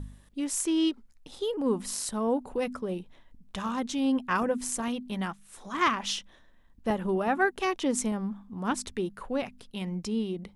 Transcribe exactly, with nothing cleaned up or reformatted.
You see, he moved so quickly, dodging out of sight in a flash, that whoever catches him must be quick indeed.